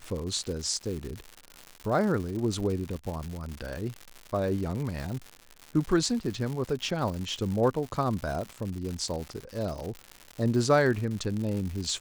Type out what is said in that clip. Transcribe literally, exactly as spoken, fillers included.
Faust as stated, Brierly was waited upon one day by a young man who presented him with a challenge to mortal combat from the insulted L, and desired him to name his